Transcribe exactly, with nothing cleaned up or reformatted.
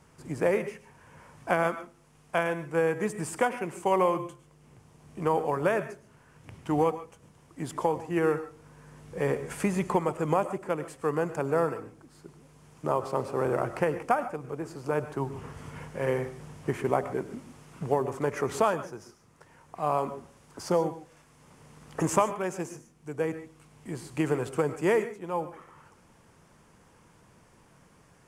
his age. Um, and uh, this discussion followed, you know, or led to what is called here uh, physico-mathematical experimental learning. Now sounds a rather archaic title, but this has led to, uh, if you like, the world of natural sciences. Um, so in some places, the date is given as twenty-eight, you know.